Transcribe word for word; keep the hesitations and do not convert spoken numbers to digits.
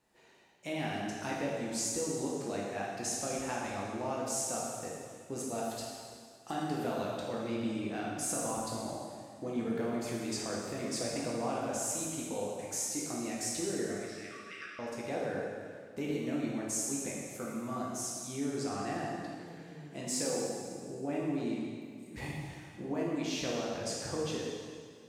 And I bet you still looked like that despite having a lot of stuff that was left undeveloped or maybe um, suboptimal when you were going through these hard things. So I think a lot of us see people ex- on the exterior altogether. They didn't know you weren't sleeping for months, years on end. And so when we when we show up as coaches,